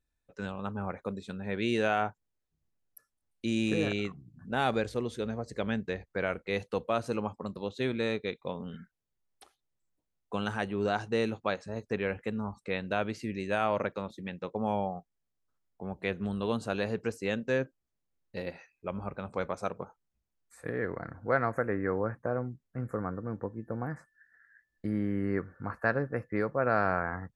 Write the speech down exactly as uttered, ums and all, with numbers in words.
tener unas mejores condiciones de vida Sí, y nada, ver soluciones básicamente, esperar que esto pase lo más pronto posible, que con, con las ayudas de los países exteriores que nos queden da visibilidad o reconocimiento como, como que Edmundo González es el presidente, es lo mejor que nos puede pasar, pues. sí, bueno. Bueno, Feli, yo voy a estar un- informándome un poquito más y más tarde te escribo para